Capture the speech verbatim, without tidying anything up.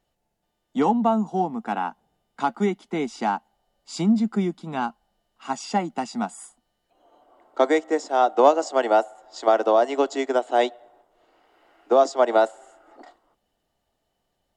よんばんホームから各駅停車新宿行きが発車いたします。各駅停車ドアが閉まります。閉まるドアにご注意ください。ドア閉まります。